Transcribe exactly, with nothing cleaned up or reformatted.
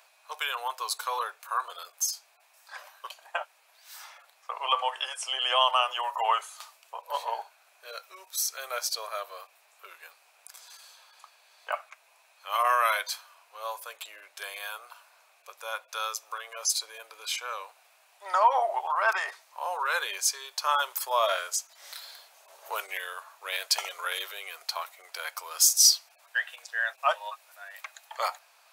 Hope you didn't want those colored permanents. Yeah. So Ulamog eats Liliana and Yorgoyf. Uh-oh. Yeah, oops, and I still have a Hugin. Yep. Alright, well, thank you, Dan. But that does bring us to the end of the show. No, already. Already. See, time flies when you're ranting and raving and talking deck lists. Drinking beer in the middle of the night. Ah.